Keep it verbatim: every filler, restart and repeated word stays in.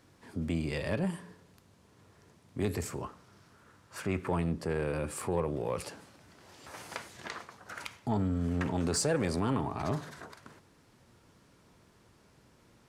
Beer. Beautiful. three point four volt. On, on the service manual,